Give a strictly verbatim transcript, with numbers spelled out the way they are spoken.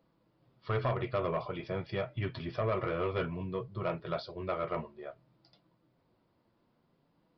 Fue fabricado bajo licencia y utilizado alrededor del mundo durante la Segunda Guerra Mundial.